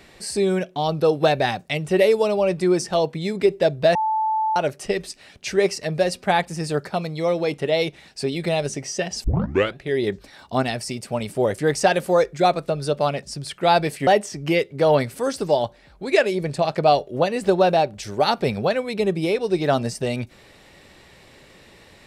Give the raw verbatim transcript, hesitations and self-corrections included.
soon on the web app. And today what I want to do is help you get the best out of tips, tricks, and best practices are coming your way today so you can have a successful period on F C twenty-four. If you're excited for it, drop a thumbs up on it, subscribe if you're. Let's get going. First of all, we got to even talk about when is the web app dropping? When are we going to be able to get on this thing?